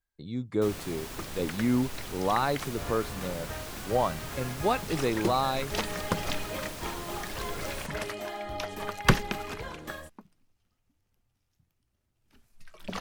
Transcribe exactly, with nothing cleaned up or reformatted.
that you go to that you lie to the person there? One. And what is a lie?